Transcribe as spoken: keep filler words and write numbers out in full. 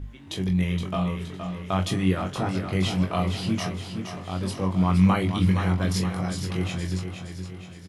to the name of, uh, to the uh, classification of Heatran. Uh, this Pokemon might even have that same classification.